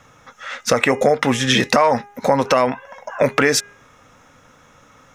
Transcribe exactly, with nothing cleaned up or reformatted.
Só que eu compro de digital quando tá um preço